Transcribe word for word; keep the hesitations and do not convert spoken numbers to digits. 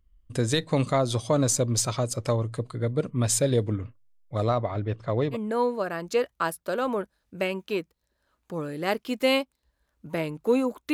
تزي كونكا زخونة سب مساخات ستاوركب كجبر مسال يبلون ولا بعال بيت كاوي णव वरांचेर आसतलो म्हूण बँकेंत पळयल्यार कितें, बँकूय उक्ती.